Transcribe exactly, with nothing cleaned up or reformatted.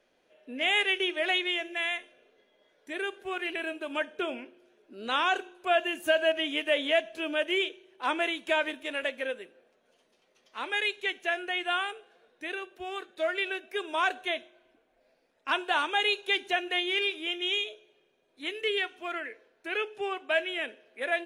நேரடி விளைவு என்ன? திருப்பூரிலிருந்து மட்டும் நாற்பது சதவிகித ஏற்றுமதி அமெரிக்காவிற்கு நடக்கிறது. அமெரிக்க சந்தைதான் திருப்பூர் தொழிலுக்கு மார்க்கெட். அந்த அமெரிக்க சந்தையில் இனி இந்திய பொருள் திருப்பூர் பனியன் இறங்க